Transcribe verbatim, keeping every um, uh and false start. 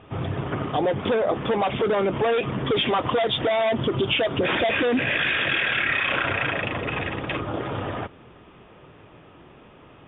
I'm going to put, put my foot on the brake, push my clutch down, put the truck in second.